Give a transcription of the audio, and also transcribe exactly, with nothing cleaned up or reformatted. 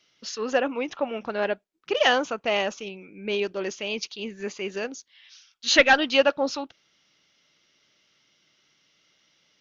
O SUS era muito comum quando eu era criança, até assim, meio adolescente, quinze, dezesseis anos, de chegar no dia da consulta